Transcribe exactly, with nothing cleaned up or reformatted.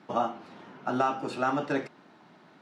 अल्लाह आपको सलामत रखे।